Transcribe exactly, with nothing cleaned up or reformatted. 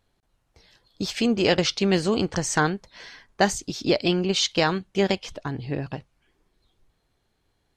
Ich finde ihre Stimme so interessant, dass ich ihr Englisch gern direkt anhöre.